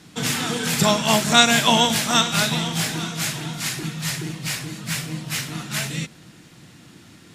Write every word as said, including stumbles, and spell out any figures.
تا آخر عمر علی